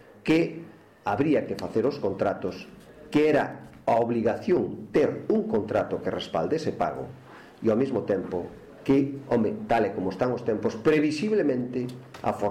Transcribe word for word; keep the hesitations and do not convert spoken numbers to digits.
que habría que facer os contratos, que era a obligación ter un contrato que respalde ese pago, e ao mesmo tempo que, home, tal e como están os tempos, previsiblemente a